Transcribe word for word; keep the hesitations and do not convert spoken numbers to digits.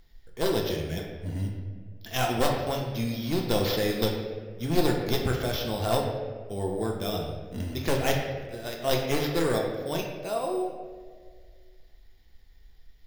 illegitimate, mm-hmm. at what point do you, though, say, look, you either get professional help or we're done? Mm-hmm. Because, I, like, is there a point, though?